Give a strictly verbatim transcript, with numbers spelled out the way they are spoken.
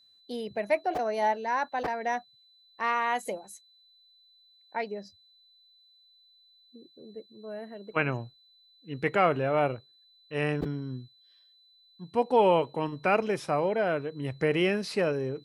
Y perfecto, le voy a dar la palabra a Sebas. Ay, Dios. Voy a dejar de... Bueno, impecable. A ver, eh, un poco contarles ahora mi experiencia de,